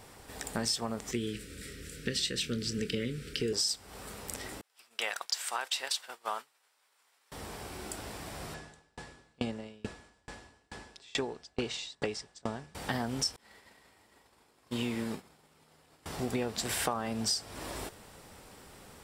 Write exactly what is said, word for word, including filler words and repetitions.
And this is one of the best chest runs in the game because you can get up to five chests per run in a short-ish space of time, and you will be able to find